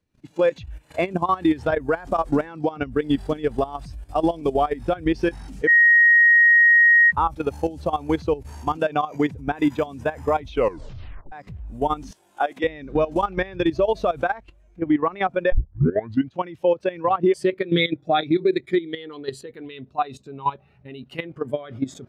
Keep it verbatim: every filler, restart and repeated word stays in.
Fletch and Hindy as they wrap up round one and bring you plenty of laughs along the way. Don't miss it. After the full-time whistle Monday night with Matty Johns, that great show. Back once again. Well, one man that is also back. He'll be running up and down in twenty fourteen right here. Second man play. He'll be the key man on their second man plays tonight, and he can provide his support.